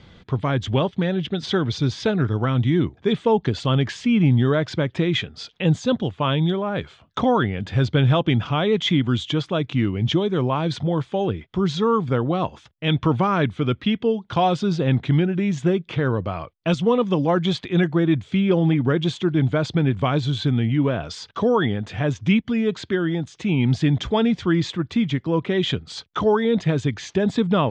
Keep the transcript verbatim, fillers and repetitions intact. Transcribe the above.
provides wealth management services centered around you. They focus on exceeding your expectations and simplifying your life. Corient has been helping high achievers just like you enjoy their lives more fully, preserve their wealth, and provide for the people, causes, and communities they care about. As one of the largest integrated fee-only registered investment advisors in the U S, Corient has deeply experienced teams in twenty-three strategic locations. Corient has extensive knowledge